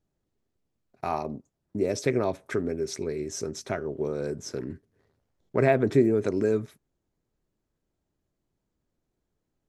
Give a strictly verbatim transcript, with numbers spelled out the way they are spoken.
Um, yeah, it's taken off tremendously since Tiger Woods and what happened to you with the live.